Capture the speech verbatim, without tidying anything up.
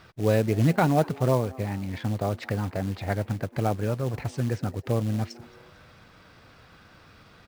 وبيغنيك عن وقت فراغك يعني عشان ما تقعدش كده ما تعملش حاجة، فأنت بتلعب رياضة وبتحسّن جسمك وتطوّر من نَفْسك.